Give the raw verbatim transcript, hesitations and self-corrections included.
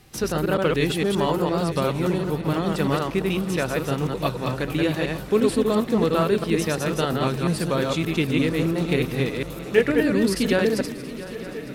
आंध्र प्रदेश में माओ नवाज बागियों ने हुक्मरान जमात के तीन सियासतदानों को अगवा कर लिया है। पुलिस हुकाम के मुताबिक ये सियासतदान बागियों से बातचीत के लिए मिलने गए थे। नेटो ने रूस की जानिब